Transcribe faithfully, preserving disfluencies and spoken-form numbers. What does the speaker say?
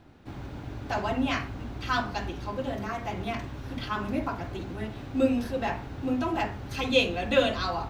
แต่ว่าเนี่ยทางปกติเขาก็เดินได้แต่เนี่ยคือทางมันไม่ปกติเว้ยมึงคือแบบมึงต้องแบบขย่งแล้วเดินเอาอ่ะ